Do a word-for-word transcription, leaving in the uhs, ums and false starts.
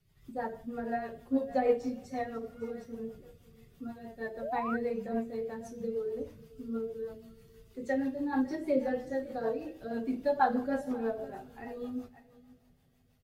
जात मला खूप जायची इच्छा आहे खूप असं मला आता फायनल एकदम सेट असू दे बोलले. मग त्याच्यानंतर आमच्या शेजारच्याच गावी तिथं पादुका सोहळा होता आणि